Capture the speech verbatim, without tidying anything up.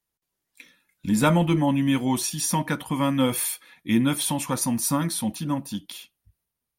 Les amendements numéros six cent quatre-vingt-neuf et neuf cent soixante-cinq sont identiques.